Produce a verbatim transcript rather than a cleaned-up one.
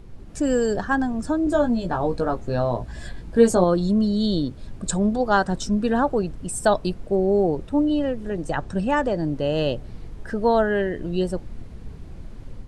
트 하는 선전이 나오더라고요. 그래서 이미 정부가 다 준비를 하고 있, 있어 있고 통일을 이제 앞으로 해야 되는데 그거를 위해서